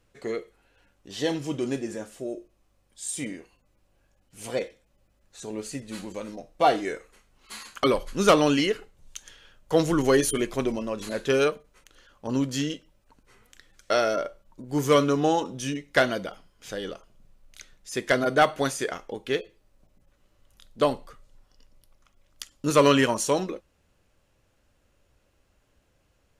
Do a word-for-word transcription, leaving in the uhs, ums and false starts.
que j'aime vous donner des infos sûres, vraies, sur le site du gouvernement, pas ailleurs. Alors, nous allons lire, comme vous le voyez sur l'écran de mon ordinateur, on nous dit euh, gouvernement du Canada, ça y est là. C'est canada point c a, ok? Donc, nous allons lire ensemble.